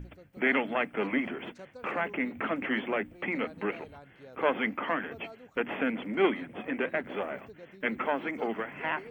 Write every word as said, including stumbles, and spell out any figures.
They don't like the leaders, cracking countries like peanut brittle, causing carnage that sends millions into exile, and causing over half